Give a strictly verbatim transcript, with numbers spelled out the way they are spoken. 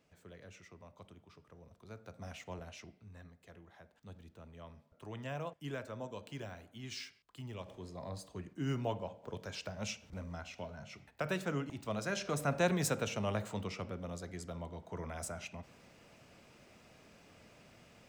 főleg elsősorban a katolikusokra vonatkozott, tehát más vallású nem kerülhet Nagy-Britannia trónjára, illetve maga a király is kinyilatkozza azt, hogy ő maga protestáns, nem más vallású. Tehát egyfelől itt van az eskü, aztán természetesen a legfontosabb ebben az egészben maga a koronázásnak.